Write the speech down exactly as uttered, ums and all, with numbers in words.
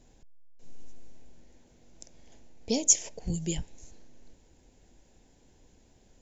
пять в кубе